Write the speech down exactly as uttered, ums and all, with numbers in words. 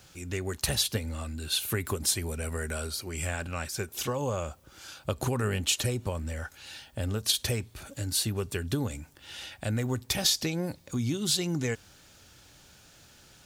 they were testing on this frequency, whatever it is we had. And I said, throw a, a quarter inch tape on there and let's tape and see what they're doing. And they were testing using their